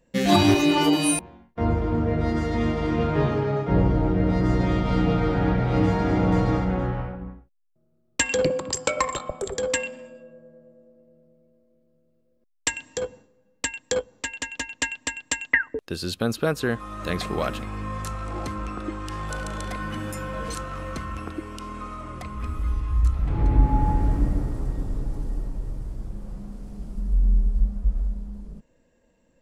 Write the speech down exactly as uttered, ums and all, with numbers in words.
This has been Spencer. Thanks for watching.